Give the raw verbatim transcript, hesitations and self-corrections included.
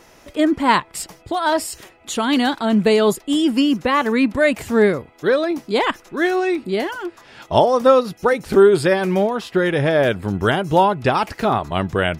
impact. Plus, China unveils E V battery breakthrough. Really? Yeah. Really? Yeah. All of those breakthroughs and more straight ahead from Brad Blog dot com. I'm Brad